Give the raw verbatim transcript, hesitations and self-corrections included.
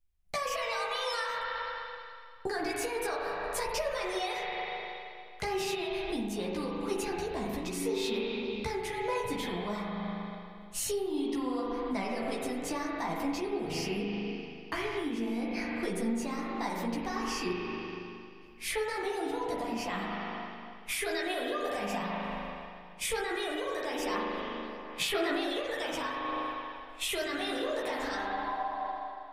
大圣饶命啊！我的剑走咋这么黏？但是敏捷度会降低百分之四十，但追妹子除外。性欲度，男人会增加百分之五十，而女人会增加百分之八十。说那没有用的干啥？说那没有用的干啥？说那没有用的干啥？说那没有用的干啥？说那没有用的干啥？